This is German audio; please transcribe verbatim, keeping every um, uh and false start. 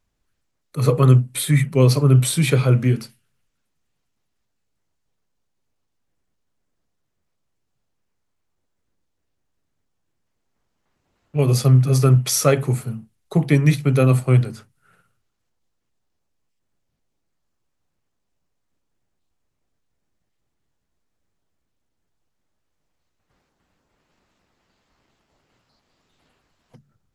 Das hat meine Psyche, boah, das hat meine Psyche halbiert. Boah, das, haben- das ist ein Psycho-Film. Guck den nicht mit deiner Freundin.